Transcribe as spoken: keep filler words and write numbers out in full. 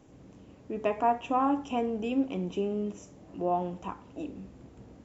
Rebecca Chua Ken Lim and James Wong Tuck Yim